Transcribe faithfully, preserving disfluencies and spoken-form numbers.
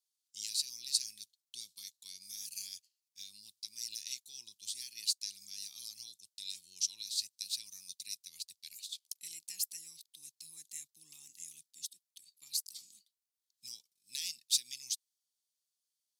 ja se on lisännyt työpaikkojen määrää, mutta meillä ei koulutusjärjestelmä ja alan houkuttelevuus ole sitten seurannut riittävästi perässä. Eli tästä johtuu, että hoitajapulaan ei ole pystytty vastaamaan? No näin se minusta